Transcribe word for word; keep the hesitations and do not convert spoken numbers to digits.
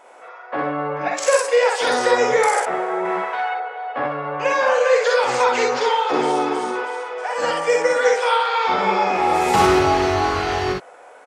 Accept me as your savior! Now lead to the fucking cross! And let me be revived!